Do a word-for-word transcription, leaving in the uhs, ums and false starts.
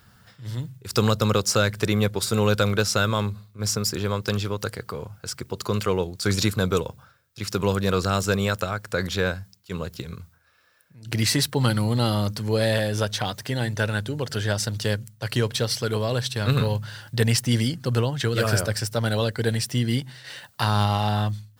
mm-hmm. i v tomhletom roce, který mě posunuli tam, kde jsem a myslím si, že mám ten život tak jako hezky pod kontrolou, což dřív nebylo. Dřív to bylo hodně rozházený a tak, takže tím letím. Když si vzpomenu na tvoje začátky na internetu, protože já jsem tě taky občas sledoval ještě jako mm. Dennis T V, to bylo, že jo? Tak, jo, se, jo. tak se tam jmenoval jako Dennis T V a